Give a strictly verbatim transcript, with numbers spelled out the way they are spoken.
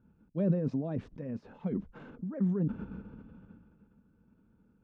Where there's life, there's hope. Reverend...